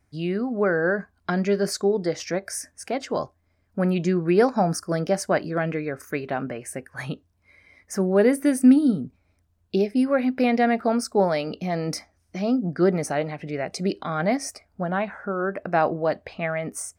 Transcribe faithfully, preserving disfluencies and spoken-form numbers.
You were under the school district's schedule. When you do real homeschooling, guess what? You're under your freedom, basically. So what does this mean? If you were pandemic homeschooling, and thank goodness I didn't have to do that. To be honest, when I heard about what parents